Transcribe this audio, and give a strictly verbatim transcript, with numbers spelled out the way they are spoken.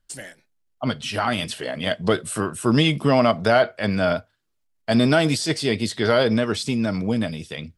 fan. I'm a Giants fan, yeah. But for, for me growing up, that and the and the ninety-six Yankees, because I had never seen them win anything.